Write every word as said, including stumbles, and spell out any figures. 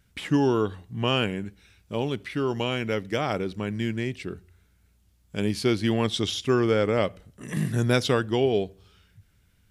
pure mind. The only pure mind I've got is my new nature. And he says he wants to stir that up. And that's our goal